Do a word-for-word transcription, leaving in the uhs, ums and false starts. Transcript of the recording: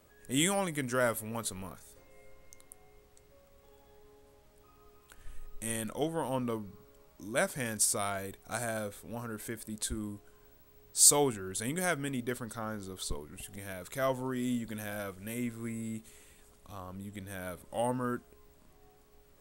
And you only can draft once a month. And over on the left-hand side, I have one hundred fifty-two soldiers. And you can have many different kinds of soldiers. You can have cavalry, you can have navy, um, you can have armored